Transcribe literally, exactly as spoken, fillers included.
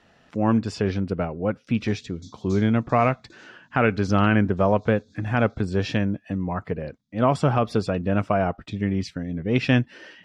informed decisions about what features to include in a product, how to design and develop it, and how to position and market it. It also helps us identify opportunities for innovation